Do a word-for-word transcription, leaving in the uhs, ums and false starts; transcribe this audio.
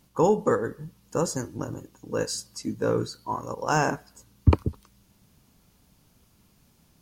Goldberg doesn't limit the list to those on the left.